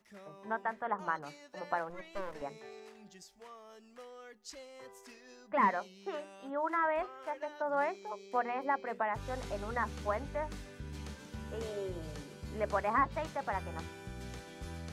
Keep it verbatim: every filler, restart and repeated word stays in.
no tanto las manos, como para unir todo bien. Claro, sí, y una vez que haces todo eso, pones la preparación en una fuente y le pones aceite para que no